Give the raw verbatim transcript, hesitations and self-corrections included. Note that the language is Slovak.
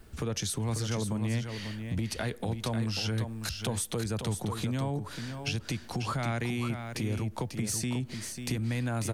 povedať, či súhlasíš alebo nie, byť aj o tom, že kto stojí za tou kuchyňou, že tí kuchári, tie rukopisy, tie mená za